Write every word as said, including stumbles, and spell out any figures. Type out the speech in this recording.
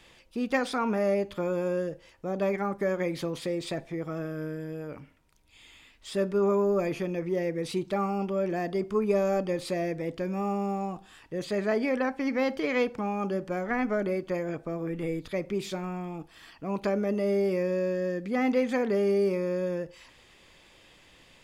Quitte à cent mètres, va d'un grand cœur exaucer sa fureur. Ce bourreau à Geneviève si tendre la dépouilla de ses vêtements, de ses aïeux la fit vêtir et prendre par un volet fort rude et très puissant, l'ont amené euh, bien désolé, euh,